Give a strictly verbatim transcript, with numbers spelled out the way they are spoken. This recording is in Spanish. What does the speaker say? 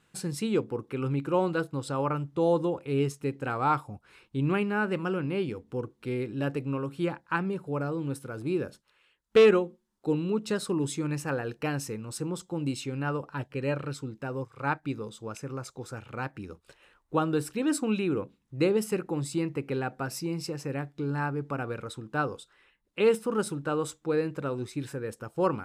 Sencillo, porque los microondas nos ahorran todo este trabajo y no hay nada de malo en ello, porque la tecnología ha mejorado nuestras vidas, pero con muchas soluciones al alcance nos hemos condicionado a querer resultados rápidos o hacer las cosas rápido. Cuando escribes un libro, debes ser consciente que la paciencia será clave para ver resultados. Estos resultados pueden traducirse de esta forma.